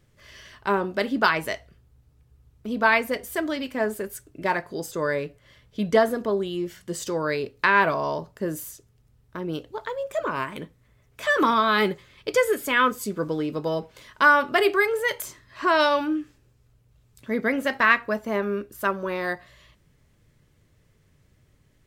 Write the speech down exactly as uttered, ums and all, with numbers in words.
Um, but he buys it. He buys it simply because it's got a cool story. He doesn't believe the story at all because, I mean, well, I mean, come on. Come on. It doesn't sound super believable. Um, but he brings it home, or he brings it back with him somewhere.